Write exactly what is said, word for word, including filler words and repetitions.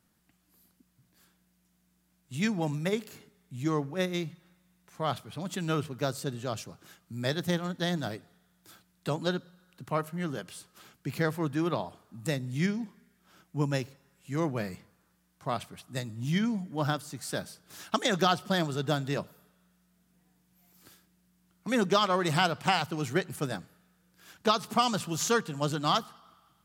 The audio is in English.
You will make your way prosperous. I want you to notice what God said to Joshua. Meditate on it day and night. Don't let it depart from your lips. Be careful to do it all. Then you will make your way prosperous. Then you will have success. How many of God's plan was a done deal? How many of God already had a path that was written for them? God's promise was certain, was it not?